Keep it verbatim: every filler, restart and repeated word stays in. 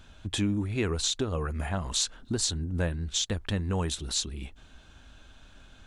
to hear a stir in the house, listened, then stepped in noiselessly.